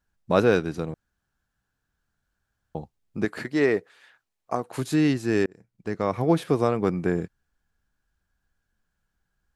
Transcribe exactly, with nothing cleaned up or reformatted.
맞아야 되잖아. 어. 근데 그게 아 굳이 이제 내가 하고 싶어서 하는 건데